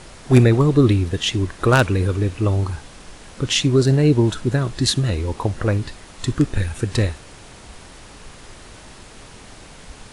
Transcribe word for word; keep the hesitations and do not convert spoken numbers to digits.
We may well believe that she would gladly have lived longer, but she was enabled without dismay or complaint to prepare for death.